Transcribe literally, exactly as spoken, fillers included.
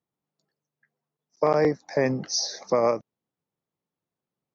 Fivepence farthing.